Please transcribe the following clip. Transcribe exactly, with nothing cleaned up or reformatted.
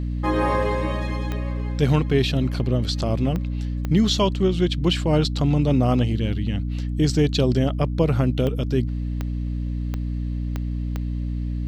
ਤੇ ਹੁਣ ਪੇਸ਼ ਹਨ ਖਬਰਾਂ ਵਿਸਥਾਰ ਨਾਲ। ਨਿਊ ਸਾਊਥ ਵੇਲਜ਼ ਵਿੱਚ ਬੁਸ਼ ਫਾਇਰਸ ਥੰਮਣ ਦਾ ਨਾਂ ਨਹੀਂ ਰਹਿ ਰਹੀਆਂ। ਇਸ ਦੇ ਚਲਦਿਆਂ ਅੱਪਰ ਹੰਟਰ ਅਤੇ